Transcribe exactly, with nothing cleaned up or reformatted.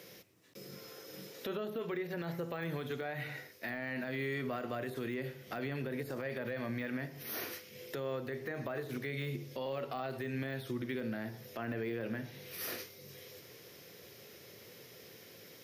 तो दोस्तों बढ़िया से नाश्ता पानी हो चुका है एंड अभी बाहर बारिश हो रही है। अभी हम घर की सफाई कर रहे हैं मम्मी और में, तो देखते हैं बारिश रुकेगी। और आज दिन में शूट भी करना है पांडे भाई के घर में।